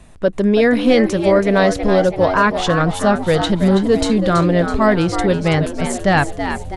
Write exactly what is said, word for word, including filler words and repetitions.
But the mere hint of organized political action on suffrage had moved the two dominant parties to advance a step.